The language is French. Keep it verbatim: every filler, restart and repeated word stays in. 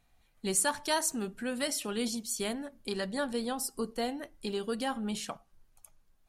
Les sarcasmes pleuvaient sur l'égyptienne, et la bienveillance hautaine, et les regards méchants.